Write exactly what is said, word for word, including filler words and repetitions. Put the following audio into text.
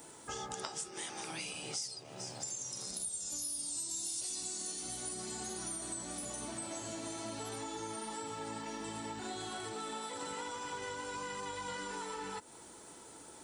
of memories.